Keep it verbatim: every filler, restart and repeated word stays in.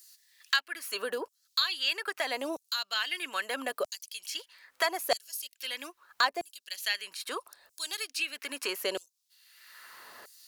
అప్పుడు శివుడు ఆ ఏనుగు తలను ఆ బాలుని మొండెంనకు అతికించి తన సర్వశక్తులను అతనికి ప్రసాదించుచూ పునరుజ్జీవితుని చేసెను.